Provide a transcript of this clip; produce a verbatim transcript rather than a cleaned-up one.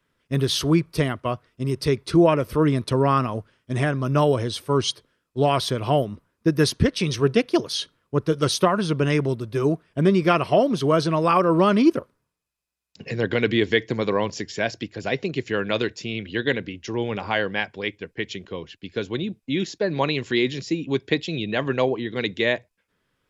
and to sweep Tampa, and you take two out of three in Toronto and hand Manoah his first loss at home. That this pitching's ridiculous, what the, the starters have been able to do. And then you got Holmes, who hasn't allowed a run either. And they're going to be a victim of their own success, because I think if you're another team, you're going to be drooling to hire Matt Blake, their pitching coach, because when you, you spend money in free agency with pitching, you never know what you're going to get.